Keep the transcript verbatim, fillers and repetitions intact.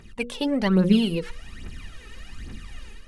The Kingdom of Eve.